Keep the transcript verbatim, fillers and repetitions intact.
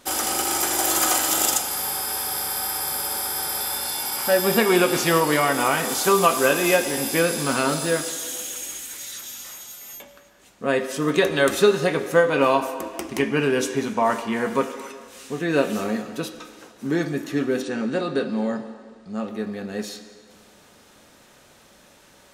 Right, we think we look and see where we are now. It's still not ready yet. You can feel it in my hand here. Right, so we're getting there. We still have to take a fair bit off to get rid of this piece of bark here, but we'll do that now. I'll just move my tool wrist in a little bit more, and that'll give me a nice